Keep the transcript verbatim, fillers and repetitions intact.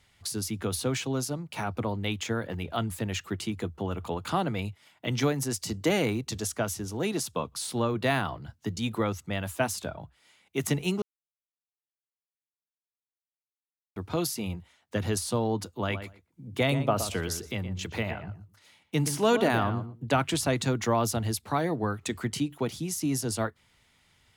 Marx's Eco-Socialism, Capital, Nature, and the Unfinished Critique of Political Economy, and joins us today to discuss his latest book, Slow Down, The Degrowth Manifesto. It's an English Anthropocene that has sold like, like gangbusters, gangbusters in, in Japan. Japan. In, in Slow Down, Down, Doctor Saito draws on his prior work to critique what he sees as our